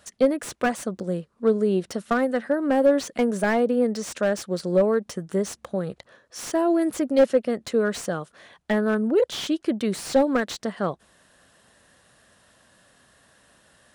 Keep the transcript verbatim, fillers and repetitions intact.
inexpressibly relieved to find that her mother's anxiety and distress was lowered to this point, so insignificant to herself, and on which she could do so much to help.